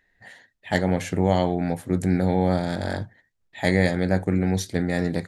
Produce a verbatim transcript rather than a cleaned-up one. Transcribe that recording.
حاجة مشروعة، ومفروض إن هو حاجة يعملها كل مسلم يعني، لكن